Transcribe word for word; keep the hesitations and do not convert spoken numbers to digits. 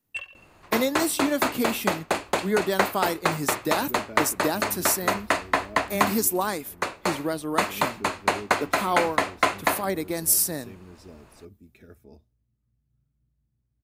And in this unification, we are identified in his death, his death to sin, and his life, his resurrection, the power to fight against sin. So be careful.